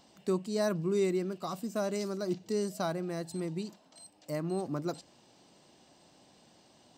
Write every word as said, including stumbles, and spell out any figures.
क्योंकि यार blue area में काफ़ी सारे मतलब इतने सारे मैच में भी एमओ मतलब